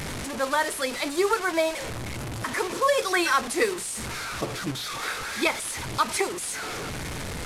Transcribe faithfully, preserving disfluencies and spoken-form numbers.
with the lettuce leaf, and you would remain completely obtuse. Obtuse? Yes, obtuse.